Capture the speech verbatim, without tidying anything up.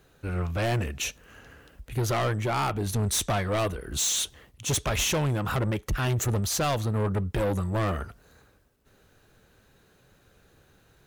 an advantage, because our job is to inspire others just by showing them how to make time for themselves in order to build and learn.